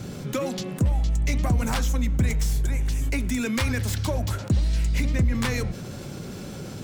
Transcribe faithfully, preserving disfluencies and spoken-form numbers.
Dope, ik bouw een huis van die bricks. Ik deal hem mee net als coke. Ik neem je mee op